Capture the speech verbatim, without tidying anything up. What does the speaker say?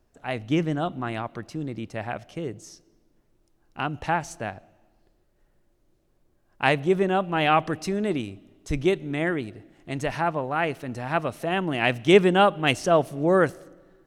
I've given up my opportunity to have kids. I'm past that. I've given up my opportunity to get married and to have a life and to have a family. I've given up my self-worth